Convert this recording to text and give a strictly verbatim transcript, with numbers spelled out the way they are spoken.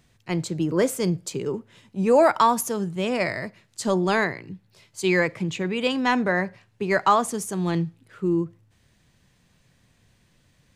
and to be listened to, you're also there to learn. So you're a contributing member, but you're also someone who